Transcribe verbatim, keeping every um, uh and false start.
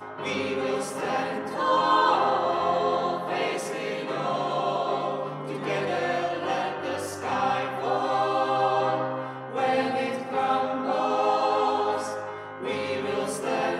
We will stand tall, facing all. Together let the sky fall. When it crumbles, we will stand